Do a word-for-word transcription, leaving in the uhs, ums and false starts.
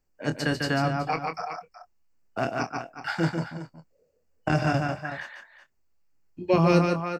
अच्छा अच्छा आप अ- अ- अ- बहुत